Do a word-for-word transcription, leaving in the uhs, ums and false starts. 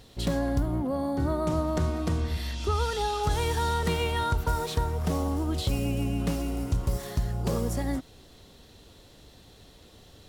着我，姑娘，为何你要放声哭泣？我在。